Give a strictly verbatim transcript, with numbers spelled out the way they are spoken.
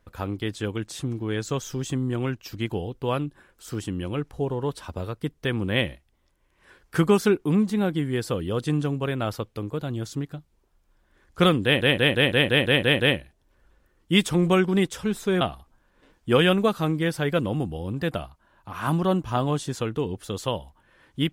강계 지역을 침구해서 수십 명을 죽이고 또한 수십 명을 포로로 잡아갔기 때문에 그것을 응징하기 위해서 여진정벌에 나섰던 것 아니었습니까? 그런데 네, 네, 네, 네, 네, 네, 네. 이 정벌군이 철수해 여연과 강계 사이가 너무 먼 데다 아무런 방어시설도 없어서 이